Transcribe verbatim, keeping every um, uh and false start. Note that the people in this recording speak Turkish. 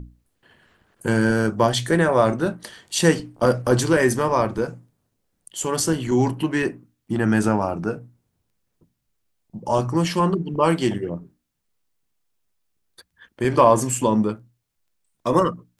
Ee, başka ne vardı? Şey, a- acılı ezme vardı. Sonrasında yoğurtlu bir yine meze vardı. Aklıma şu anda bunlar geliyor. Benim de ağzım sulandı. Ama